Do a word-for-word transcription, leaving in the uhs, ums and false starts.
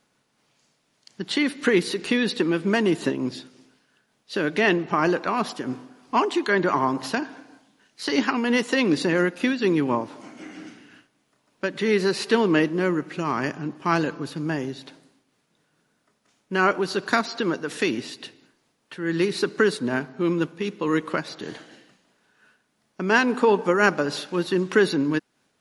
The chief priests accused him of many things. So again, Pilate asked him, "Aren't you going to answer? See how many things they are accusing you of." But Jesus still made no reply, and Pilate was amazed. Now it was the custom at the feast to release a prisoner whom the people requested. A man called Barabbas was in prison with